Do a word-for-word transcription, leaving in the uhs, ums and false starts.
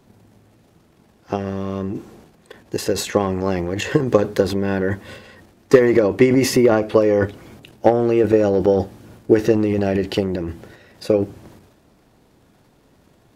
Um, this says strong language, but doesn't matter. There you go, B B C iPlayer, only available within the United Kingdom. So